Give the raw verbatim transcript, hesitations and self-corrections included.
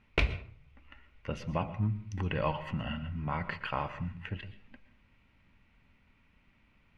Das Wappen wurde auch von einem Markgrafen verliehen.